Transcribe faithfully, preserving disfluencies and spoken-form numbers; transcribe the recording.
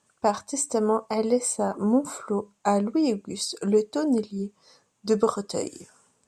Par testament elle laissa Montflot à Louis-Auguste Le Tonnelier de Breteuil.